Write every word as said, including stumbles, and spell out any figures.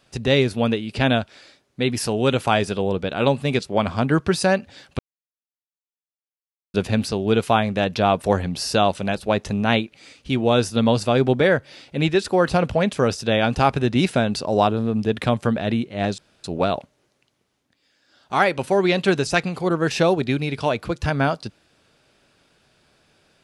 today is one that you kind of maybe solidifies it a little bit. I don't think it's one hundred percent, but of him solidifying that job for himself, and that's why tonight he was the most valuable Bear. And he did score a ton of points for us today. On top of the defense, a lot of them did come from Eddie as well. All right, before we enter the second quarter of our show, we do need to call a quick timeout to